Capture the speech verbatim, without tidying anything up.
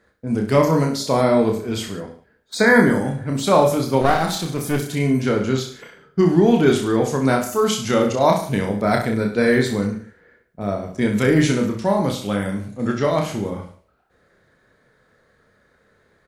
in the government style of Israel. Samuel himself is the last of the fifteen judges who ruled Israel from that first judge, Othniel, back in the days when uh, the invasion of the Promised Land under Joshua.